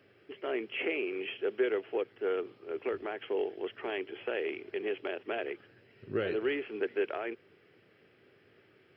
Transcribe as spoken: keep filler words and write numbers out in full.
Einstein changed a bit of what uh, Clerk Maxwell was trying to say in his mathematics. Right. And the reason that, that I